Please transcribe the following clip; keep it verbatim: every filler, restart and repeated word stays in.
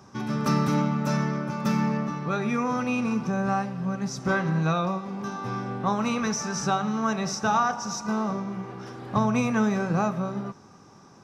Well, you only need the light when it's burning low. Only miss the sun when it starts to snow. Only know you love her